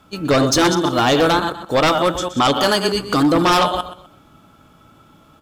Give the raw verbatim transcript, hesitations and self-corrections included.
Ganjam, Rayagada, Koraput, Malkangiri, Kandhamal